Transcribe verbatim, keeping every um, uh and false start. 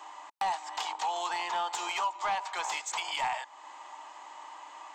Keep holding on to your breath, cause it's the end.